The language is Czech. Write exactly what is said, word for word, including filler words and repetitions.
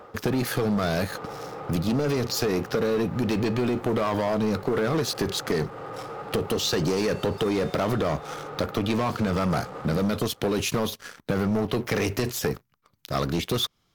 V některých filmech vidíme věci, které kdyby byly podávány jako realisticky, toto se děje, toto je pravda, tak to divák neveme. Neveme to společnost, nevemou to kritici. Ale když to